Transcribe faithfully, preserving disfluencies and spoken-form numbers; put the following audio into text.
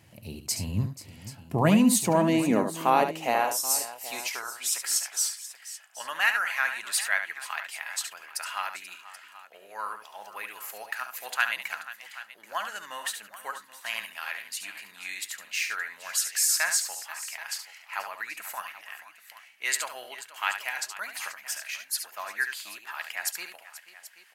eighteen. Brainstorming your podcast's future success. Well, no matter how you describe your podcast, whether it's a hobby or all the way to a full full-time income, one of the most important planning items you can use to ensure a more successful podcast, however you define that, is to hold podcast brainstorming sessions with all your key podcast people.